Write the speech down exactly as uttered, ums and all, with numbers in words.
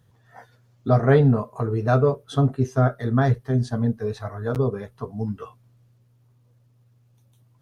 Los Reinos Olvidados son quizás el más extensamente desarrollado de estos mundos.